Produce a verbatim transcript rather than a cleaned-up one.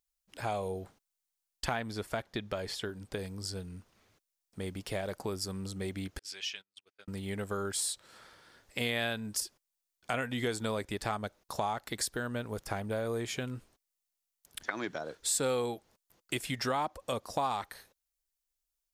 how time is affected by certain things, and maybe cataclysms, maybe positions within the universe. And I don't know, do you guys know like the atomic clock experiment with time dilation? Tell me about it. So if you drop a clock